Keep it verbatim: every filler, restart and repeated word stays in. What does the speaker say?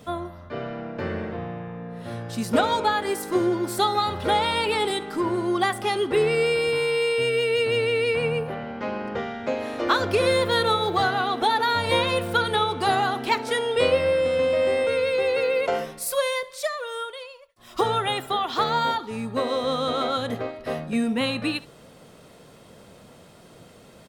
She's nobody's fool, so I'm playing it cool as can be. I'll give it a whirl, but I ain't for no girl catching me. Switcheroonie, hooray for Hollywood. You may be